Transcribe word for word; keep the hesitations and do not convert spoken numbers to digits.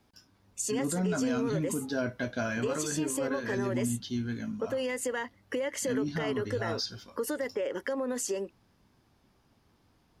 しがつ下旬頃です。電子申請も可能です。お問い合わせは区役所ろっかいろくばん子育て若者支援